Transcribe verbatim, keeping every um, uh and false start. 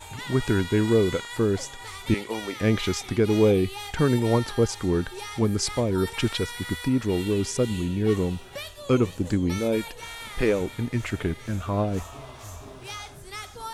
Whither they rode at first, being only anxious to get away, turning once westward, when the spire of Chichester Cathedral rose suddenly near them, out of the dewy night, pale and intricate and high.